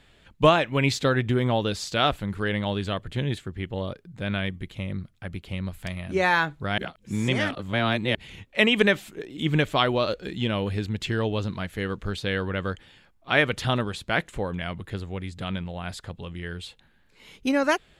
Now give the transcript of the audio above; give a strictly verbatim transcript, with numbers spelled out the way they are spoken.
But when he started doing all this stuff and creating all these opportunities for people, uh, then I became I became a fan. Yeah. Right. Yeah. And even if even if I was, you know, his material wasn't my favorite per se or whatever, I have a ton of respect for him now because of what he's done in the last couple of years. You know, that